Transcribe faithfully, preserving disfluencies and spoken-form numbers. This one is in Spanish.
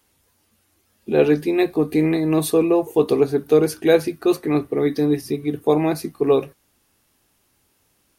La retina contiene no sólo fotorreceptores clásicos que nos permiten distinguir formas y colores.